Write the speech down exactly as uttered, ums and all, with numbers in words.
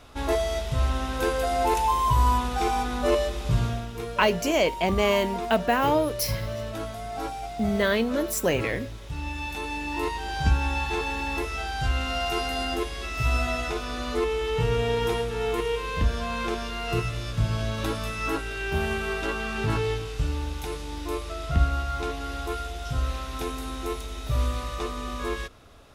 I did. And then about nine months later,